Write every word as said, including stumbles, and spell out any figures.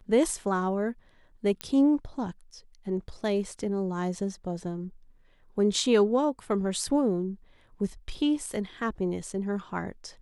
This flower the king plucked and placed in Eliza's bosom. When she awoke from her swoon, with peace and happiness in her heart,